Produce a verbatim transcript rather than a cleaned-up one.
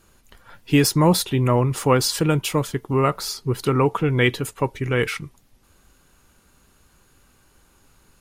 He is mostly known for his philanthropic works with the local native population.